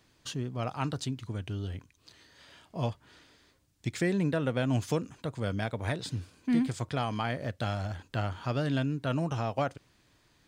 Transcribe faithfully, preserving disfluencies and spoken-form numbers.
Så var der andre ting, de kunne være døde af. Og ved kvælning, der vil der være nogle fund, der kunne være mærker på halsen. Mm. Det kan forklare mig, at der, der har været en eller anden, der er nogen, der har rørt